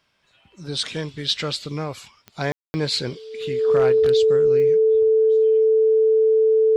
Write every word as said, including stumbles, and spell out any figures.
This can't be stressed enough. I am innocent, he cried desperately.